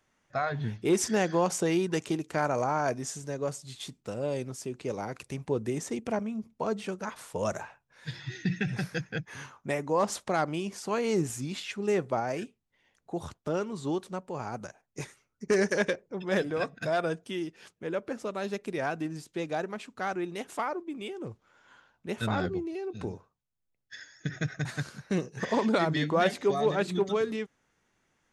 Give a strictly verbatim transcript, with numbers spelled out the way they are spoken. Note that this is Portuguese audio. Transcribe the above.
Tarde? Esse negócio aí daquele cara lá, desses negócios de titã e não sei o que lá, que tem poder, isso aí pra mim pode jogar fora. O negócio pra mim só existe o Levi cortando os outros na porrada. O melhor cara que. Melhor personagem é criado. Eles pegaram e machucaram ele. Nerfaram o menino. É, não, Nerfaram é o bom. menino, É. pô. Ô, meu E amigo, mesmo eu acho que eu vou, nerfado, ele acho que eu vou luta. ali.